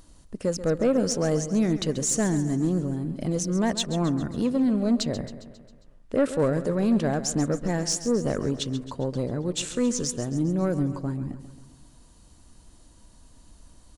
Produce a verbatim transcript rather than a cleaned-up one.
because Barbados lies nearer to the sun than England and is much warmer, even in winter. Therefore, the raindrops never pass through that region of cold air which freezes them in northern climate.